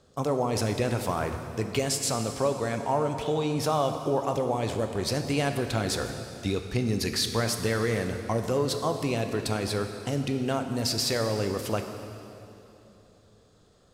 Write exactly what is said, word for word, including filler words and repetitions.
otherwise identified, the guests on the program are employees of or otherwise represent the advertiser. The opinions expressed therein are those of the advertiser and do not necessarily reflect